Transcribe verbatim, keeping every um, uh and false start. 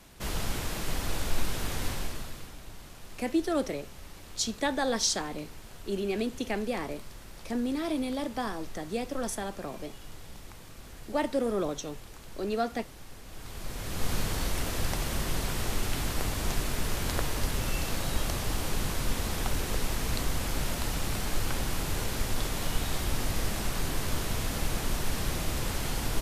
Capitolo tre. Città da lasciare. I lineamenti cambiare. Camminare nell'erba alta, dietro la sala prove. Guardo l'orologio. Ogni volta che...